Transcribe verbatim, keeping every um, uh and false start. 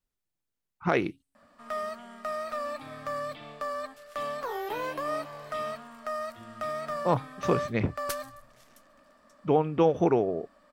はい。あ、そうですね。どんどんフォロ